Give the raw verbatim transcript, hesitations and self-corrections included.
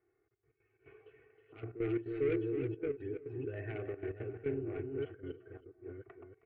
The research institute that I have on my husband, my